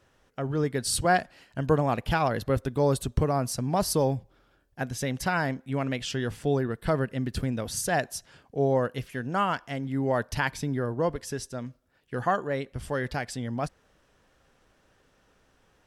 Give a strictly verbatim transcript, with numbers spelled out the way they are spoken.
a really good sweat and burn a lot of calories. But if the goal is to put on some muscle at the same time, you want to make sure you're fully recovered in between those sets. Or if you're not and you are taxing your aerobic system, your heart rate before you're taxing your muscle,